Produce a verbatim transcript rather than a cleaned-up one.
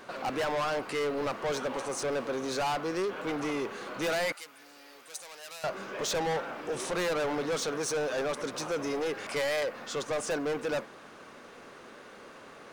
Abbiamo anche un'apposita postazione per i disabili, quindi direi che in questa maniera possiamo offrire un miglior servizio ai nostri cittadini, che è sostanzialmente la